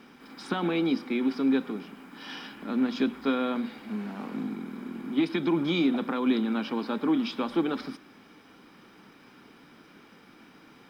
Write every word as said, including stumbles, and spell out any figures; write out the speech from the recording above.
самая низкая, и в СНГ тоже. Значит, есть и другие направления нашего сотрудничества, особенно в